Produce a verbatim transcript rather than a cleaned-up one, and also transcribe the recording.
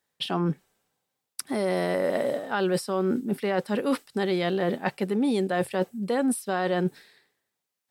som eh, Alvesson med flera tar upp när det gäller akademin, därför att den sfären